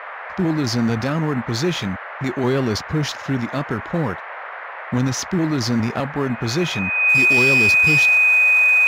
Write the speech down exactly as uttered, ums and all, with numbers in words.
Spool is in the downward position, the oil is pushed through the upper port. When the spool is in the upward position, the oil is pushed